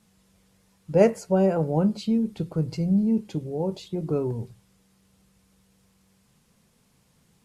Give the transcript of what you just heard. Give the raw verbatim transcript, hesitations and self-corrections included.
That's why I want you to continue toward your goal.